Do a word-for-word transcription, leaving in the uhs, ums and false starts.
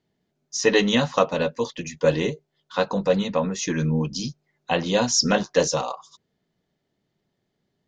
Sélénia frappe à la porte du palais, raccompagnée par Monsieur le Maudit, alias Maltazard.